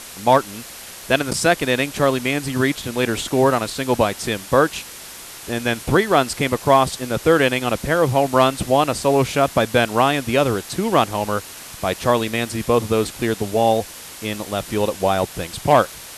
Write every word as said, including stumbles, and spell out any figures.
Martin. Then in the second inning, Charlie Manzi reached and later scored on a single by Tim Birch. And then three runs came across in the third inning on a pair of home runs. One, a solo shot by Ben Ryan. The other, a two-run homer by Charlie Manzi. Both of those cleared the wall in left field at Wild Things Park.